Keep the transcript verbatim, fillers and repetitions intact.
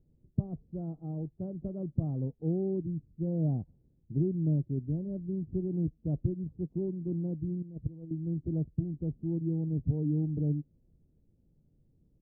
passa a ottanta dal palo, Odissea, Grimm che viene a vincere netta, per il secondo Nadine, probabilmente la spunta su Orione, poi Ombra